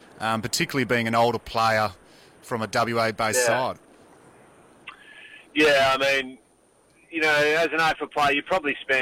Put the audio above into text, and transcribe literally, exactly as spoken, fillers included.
um, particularly being an older player from a W A-based yeah. side. Yeah, I mean, you know, as an A F L player, you probably spend